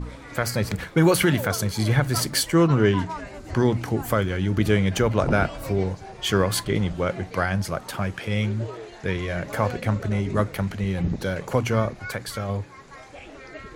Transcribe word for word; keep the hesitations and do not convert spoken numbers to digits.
Fascinating. I mean, what's really fascinating is you have this extraordinary broad portfolio. You'll be doing a job like that for Swarovski, and you've worked with brands like Taiping, the uh, carpet company, rug company, and uh, Quadrat, the textile